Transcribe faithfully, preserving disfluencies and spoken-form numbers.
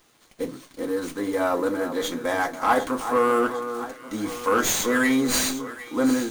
It, it is the uh, limited edition back. I prefer the first series limited